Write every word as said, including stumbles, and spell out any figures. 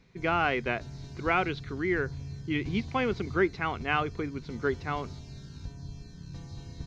A guy that throughout his career, he, he's playing with some great talent now. He played with some great talent